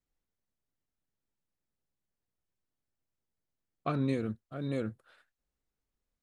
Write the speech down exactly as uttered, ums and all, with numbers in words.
Anlıyorum, anlıyorum.